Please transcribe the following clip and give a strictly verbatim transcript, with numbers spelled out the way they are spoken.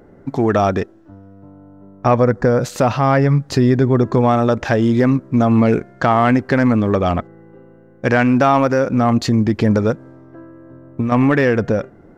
കൂടാതെ അവർക്ക് സഹായം ചെയ്തു കൊടുക്കുവാനുള്ള ധൈര്യം നമ്മൾ കാണിക്കണമെന്നുള്ളതാണ്. രണ്ടാമത് നാം ചിന്തിക്കേണ്ടത്, നമ്മുടെ അടുത്ത്